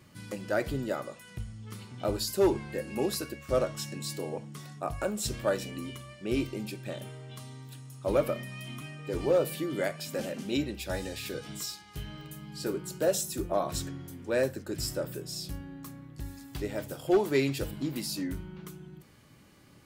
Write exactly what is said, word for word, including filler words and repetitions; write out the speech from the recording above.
in Daikin-Yama. I was told that most of the products in store are unsurprisingly made in Japan. However, there were a few racks that had made in China shirts. So it's best to ask where the good stuff is. They have the whole range of Ibisu,